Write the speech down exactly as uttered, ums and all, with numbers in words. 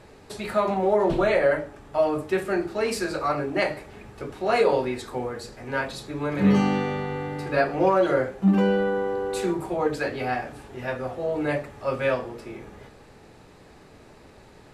Become more aware of different places on the neck to play all these chords and not just be limited to that one or two chords that you have. You have the whole neck available to you.